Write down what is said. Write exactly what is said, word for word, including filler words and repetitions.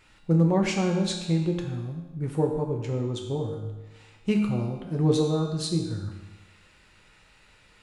When the Marchioness came to town, before Popenjoy was born, he called and was allowed to see her.